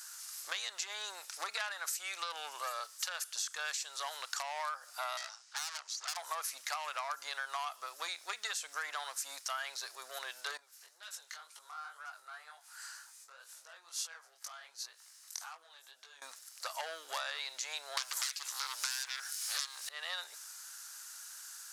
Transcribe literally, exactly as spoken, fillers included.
Me and Gene, we got in a few little uh, tough discussions on the car. Uh, I don't, I don't know if you'd call it arguing or not, but we, we disagreed on a few things that we wanted to do. Nothing comes to mind right now, but there was several things that I wanted to do the old way, and Gene wanted to make it a little better. And, and, and